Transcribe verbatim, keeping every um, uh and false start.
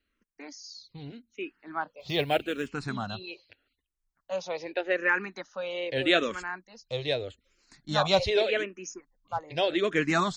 Mm-hmm. Sí, el martes. Sí, el martes de esta semana. Y eso es, entonces realmente fue, el fue día una dos. semana antes. El día dos. Y no, había el, sido... El día veintisiete. Vale, no, digo que el día dos